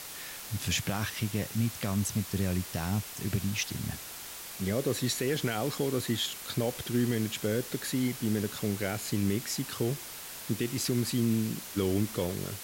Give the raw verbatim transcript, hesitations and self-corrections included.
und Versprechungen nicht ganz mit der Realität übereinstimmen. Ja, das ist sehr schnell gekommen. Das war knapp drei Monate später gewesen, bei einem Kongress in Mexiko. Und dort ist es um seinen Lohn gegangen.